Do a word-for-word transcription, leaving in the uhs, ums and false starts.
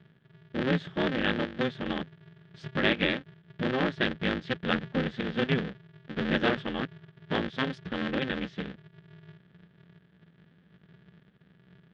ঊনৈছশ নিৰানব্বৈ চনত স্প্ৰেগে পুনৰ চেম্পিয়নশ্বিপ লাভ কৰিছিল যদিও দুহেজাৰ চনত পঞ্চম স্থানলৈ নামিছিল।